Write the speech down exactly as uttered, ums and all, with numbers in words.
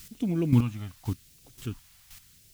또 물론 무너지겠고